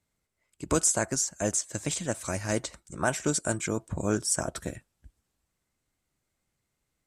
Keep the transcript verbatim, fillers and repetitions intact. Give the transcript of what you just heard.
Geburtstages als Verfechter der Freiheit im Anschluss an Jean-Paul Sartre.